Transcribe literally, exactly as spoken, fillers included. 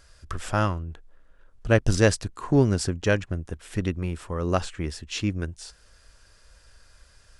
profound, but I possessed a coolness of judgment that fitted me for illustrious achievements.